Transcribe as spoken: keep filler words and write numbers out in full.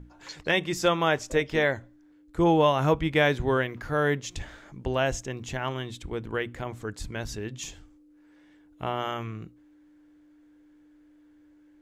Thank you so much. Take care. Cool. Well, I hope you guys were encouraged, blessed, and challenged with Ray Comfort's message. Um...